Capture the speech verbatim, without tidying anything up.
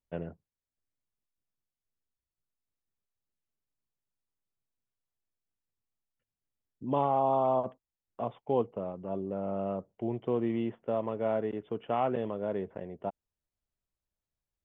Bene. Ma ascolta, dal punto di vista magari sociale, magari sai, in Italia